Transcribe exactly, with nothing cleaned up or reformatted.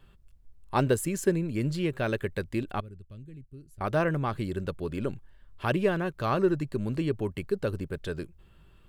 அந்த சீசனின் எஞ்சிய காலகட்டத்தில் அவரது பங்களிப்பு சாதாரணமாக இருந்தபோதிலும், ஹரியானா காலிறுதிக்கு முந்தைய போட்டிக்கு தகுதி பெற்றது.